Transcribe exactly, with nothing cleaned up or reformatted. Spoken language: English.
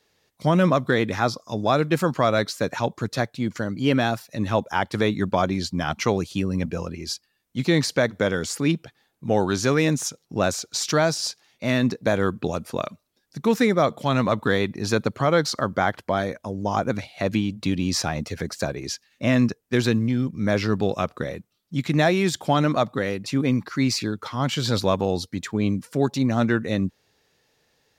Quantum Upgrade has a lot of different products that help protect you from E M F and help activate your body's natural healing abilities. You can expect better sleep, more resilience, less stress, and better blood flow. The cool thing about Quantum Upgrade is that the products are backed by a lot of heavy-duty scientific studies, and there's a new measurable upgrade. You can now use Quantum Upgrade to increase your consciousness levels between fourteen hundred and